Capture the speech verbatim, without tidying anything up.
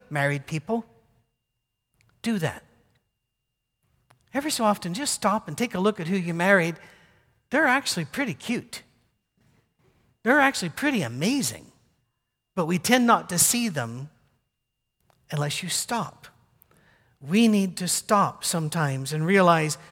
married people, do that. Every so often, just stop and take a look at who you married. They're actually pretty cute. They're actually pretty amazing. But we tend not to see them unless you stop. We need to stop sometimes and realize